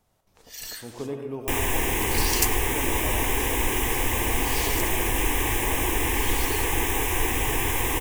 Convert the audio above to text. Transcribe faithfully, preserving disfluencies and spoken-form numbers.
Son collègue Laurent.